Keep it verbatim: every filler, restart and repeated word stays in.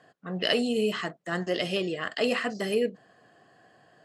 عند أي حد، عند الأهالي، ع أي حد هي